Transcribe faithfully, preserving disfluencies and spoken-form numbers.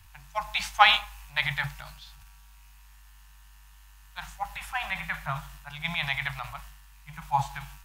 and forty-five negative terms. There are forty-five negative terms, that will give me a negative number into positive